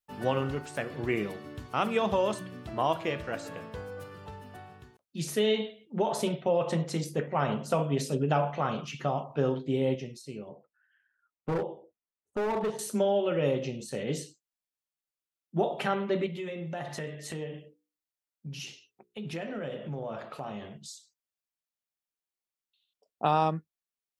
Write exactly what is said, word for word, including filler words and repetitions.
one hundred percent real. I'm your host, Mark A. Preston. You say what's important is the clients. Obviously, without clients, you can't build the agency up. But for the smaller agencies, what can they be doing better to g- generate more clients? Um,